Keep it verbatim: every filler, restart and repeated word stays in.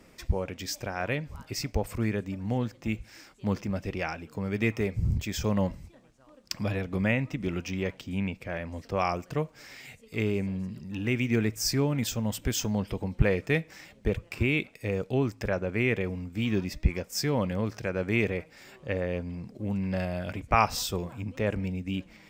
si può registrare e si può fruire di molti, molti materiali. Come vedete ci sono vari argomenti, biologia, chimica e molto altro. E le video lezioni sono spesso molto complete perché eh, oltre ad avere un video di spiegazione, oltre ad avere eh, un ripasso in termini di